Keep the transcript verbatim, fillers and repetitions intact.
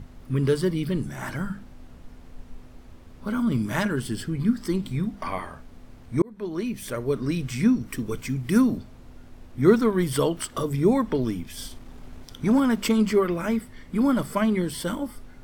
I mean, does it even matter? What only matters is who you think you are. Your beliefs are what leads you to what you do. You're the results of your beliefs. You want to change your life? You want to find yourself?